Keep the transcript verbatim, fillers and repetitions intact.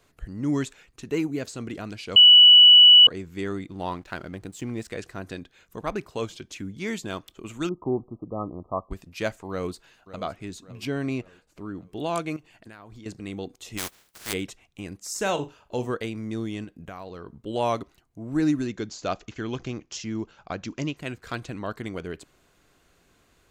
entrepreneurs. Today we have somebody on the show for a very long time. I've been consuming this guy's content for probably close to two years now, so it was really cool to sit down and talk with Jeff Rose about his journey through blogging and how he has been able to create and sell over a million dollar blog. Really, really good stuff. If you're looking to uh, do any kind of content marketing, whether it's